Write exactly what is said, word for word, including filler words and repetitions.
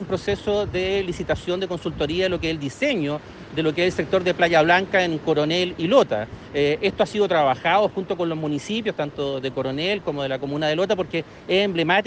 Un proceso de licitación de consultoría de lo que es el diseño de lo que es el sector de Playa Blanca en Coronel y Lota. Eh, esto ha sido trabajado junto con los municipios, tanto de Coronel como de la comuna de Lota, porque es emblemático.